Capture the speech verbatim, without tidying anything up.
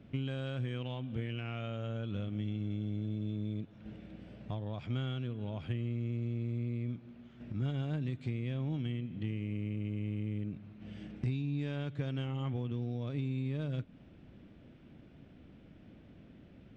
لله رب العالمين الرحمن الرحيم مالك يوم الدين إياك نعبد وإياك